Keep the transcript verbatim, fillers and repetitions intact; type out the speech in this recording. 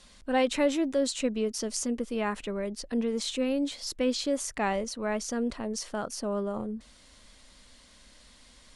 But I treasured those tributes of sympathy afterwards, under the strange, spacious skies where I sometimes felt so alone.